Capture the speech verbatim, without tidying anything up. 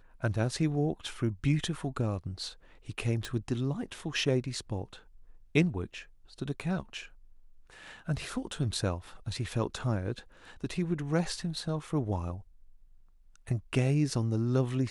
And as he walked through beautiful gardens, he came to a delightful shady spot, in which stood a couch. And he thought to himself, as he felt tired, that he would rest himself for a while, and gaze on the lovely